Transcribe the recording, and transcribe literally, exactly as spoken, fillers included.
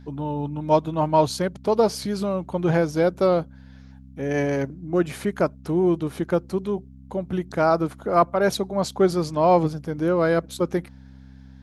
no, no modo normal sempre. Toda season, quando reseta, é, modifica tudo, fica tudo complicado, fica- aparece algumas coisas novas, entendeu? Aí a pessoa tem que